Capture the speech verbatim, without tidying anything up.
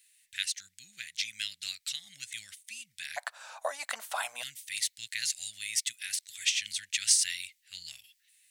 pastorboo at gmail dot com with your feedback, or you can find me on Facebook as always to ask questions or just say hello.